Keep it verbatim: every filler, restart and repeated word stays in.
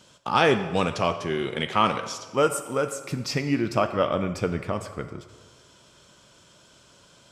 I want to talk to an economist. Let's let's continue to talk about unintended consequences.